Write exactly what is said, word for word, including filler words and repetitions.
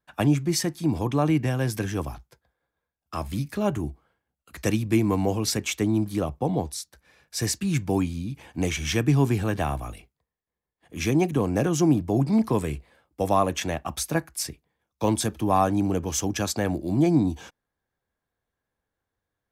aniž by se tím hodlali déle zdržovat. A výkladu, který by jim mohl se čtením díla pomoct, se spíš bojí, než že by ho vyhledávali. Že někdo nerozumí Boudníkovi, poválečné abstrakci, konceptuálnímu nebo současnému umění,